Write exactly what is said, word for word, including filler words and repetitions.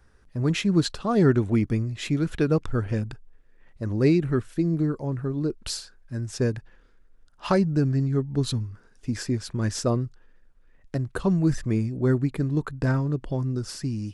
And when she was tired of weeping, she lifted up her head, and laid her finger on her lips, and said, "Hide them in your bosom, Theseus my son, and come with me where we can look down upon the sea."